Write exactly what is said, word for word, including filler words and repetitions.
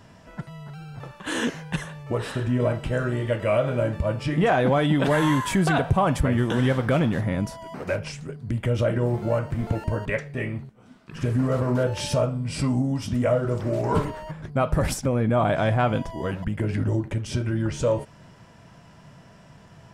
What's the deal? I'm carrying a gun and I'm punching? Yeah, why are you why are you choosing to punch when you when you have a gun in your hands? That's because I don't want people predicting. Have you ever read Sun Tzu's The Art of War? Not personally, no, I, I haven't. Right, because you don't consider yourself